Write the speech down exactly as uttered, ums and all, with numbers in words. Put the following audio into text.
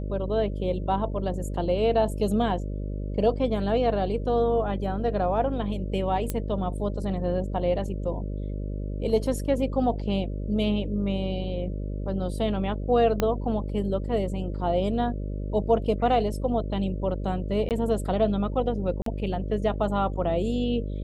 acuerdo de que él baja por las escaleras, que es más, creo que allá en la vida real y todo, allá donde grabaron, la gente va y se toma fotos en esas escaleras y todo. El hecho es que así como que me, me, pues no sé, no me acuerdo como qué es lo que desencadena o por qué para él es como tan importante esas escaleras. No me acuerdo si fue como que él antes ya pasaba por ahí